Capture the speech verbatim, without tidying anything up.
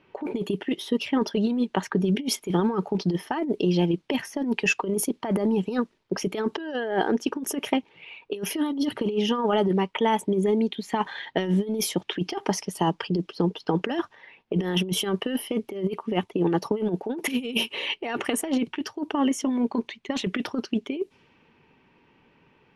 compte n'était plus secret entre guillemets, parce qu'au début c'était vraiment un compte de fan et j'avais personne que je connaissais, pas d'amis, rien. Donc c'était un peu euh, un petit compte secret. Et au fur et à mesure que les gens, voilà, de ma classe, mes amis, tout ça, euh, venaient sur Twitter, parce que ça a pris de plus en plus d'ampleur, et ben je me suis un peu fait euh, découverte et on a trouvé mon compte et, et après ça j'ai plus trop parlé sur mon compte Twitter, j'ai plus trop tweeté.